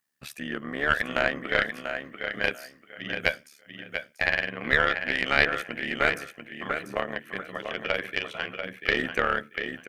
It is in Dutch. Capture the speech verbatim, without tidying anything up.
als die je meer in lijn brengt met wie je bent. Wie je bent. En hoe meer wie je lijn is met wie je bent, met wie je bent, belangrijk vindt wat je drijfveren zijn, beter, beter